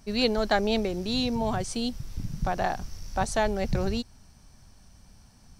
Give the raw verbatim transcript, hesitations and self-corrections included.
Vivir, ¿no? También vendimos así para pasar nuestros días.